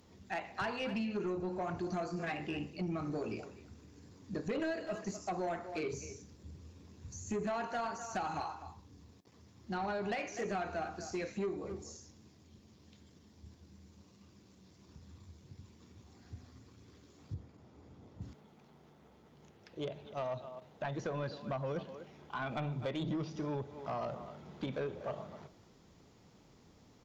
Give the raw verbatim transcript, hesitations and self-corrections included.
at I A B U Robocon twenty nineteen in Mongolia. The winner of this award is Siddhartha Saha. Now I would like Siddhartha to say a few words. Yeah, uh, thank you so much, Mahur. I'm, I'm very used to uh, people uh,